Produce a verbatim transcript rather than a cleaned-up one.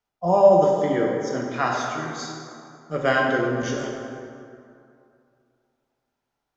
all the fields and pastures of Andalusia.